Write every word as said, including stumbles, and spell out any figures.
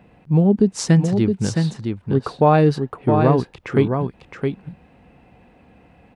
Morbid sensitiveness, Morbid sensitiveness requires, requires heroic treatment. Heroic treatment.